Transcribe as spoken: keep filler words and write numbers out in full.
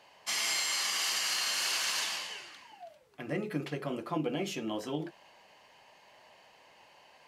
And then you can click on the combination nozzle